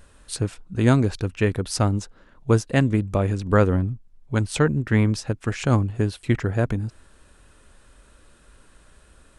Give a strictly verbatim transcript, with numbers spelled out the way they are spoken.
Joseph, the youngest of Jacob's sons, was envied by his brethren, when certain dreams had foreshown his future happiness.